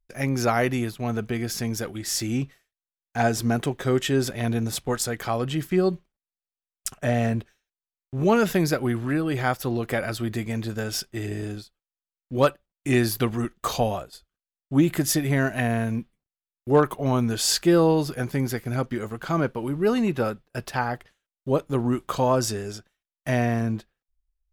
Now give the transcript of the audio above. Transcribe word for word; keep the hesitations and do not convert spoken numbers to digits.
anxiety is one of the biggest things that we see as mental coaches and in the sports psychology field. And one of the things that we really have to look at as we dig into this is what is the root cause. We could sit here and work on the skills and things that can help you overcome it, but we really need to attack what the root cause is. And